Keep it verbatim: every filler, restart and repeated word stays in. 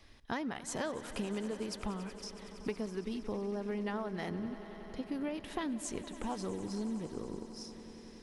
I myself came into these parts because the people every now and then take a great fancy to puzzles and riddles.